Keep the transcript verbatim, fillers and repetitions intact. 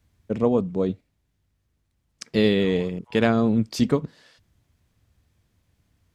el Robot Boy, eh, que era un chico